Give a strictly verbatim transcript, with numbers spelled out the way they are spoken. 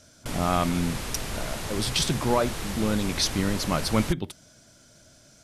Um, uh, it was just a great learning experience, mate. So when people